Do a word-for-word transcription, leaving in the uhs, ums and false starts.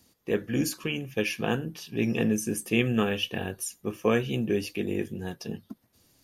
Der Bluescreen verschwand wegen eines Systemneustarts, bevor ich ihn durchgelesen hatte.